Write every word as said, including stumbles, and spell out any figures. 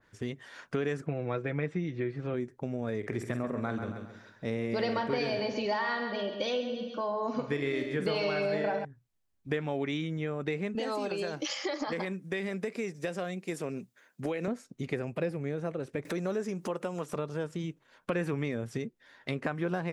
¿sí? Tú eres como más de Messi y yo sí soy como de Cristiano Ronaldo. Tú eres Eh, más tú de, eres de Zidane, de técnico, de, yo soy más de Ra- de, de Mourinho, de gente de así, o Mourinho. sea, de, gen- de gente que ya saben que son buenos y que son presumidos al respecto y no les importa mostrarse así presumidos, ¿sí? En cambio, la